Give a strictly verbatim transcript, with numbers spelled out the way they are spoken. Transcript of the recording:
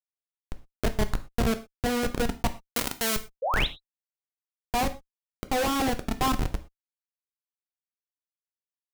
เพราะว่าอะไรก็